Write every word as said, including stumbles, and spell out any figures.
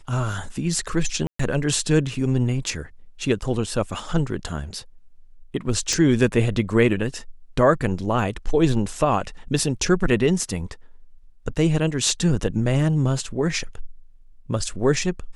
Ah, these Christians had understood human nature, she had told herself a hundred times. It was true that they had degraded it, darkened light, poisoned thought, misinterpreted instinct, but they had understood that man must worship, must worship